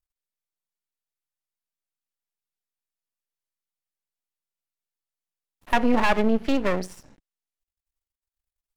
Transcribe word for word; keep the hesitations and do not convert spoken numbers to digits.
Have you had any fevers?